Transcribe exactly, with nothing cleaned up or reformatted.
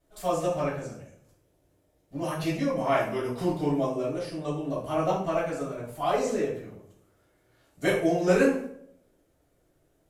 fazla para kazanıyor. Bunu hak ediyor mu? Hayır. Böyle kur korumalarına şunla bunla paradan para kazanarak faizle yapıyor. Ve onların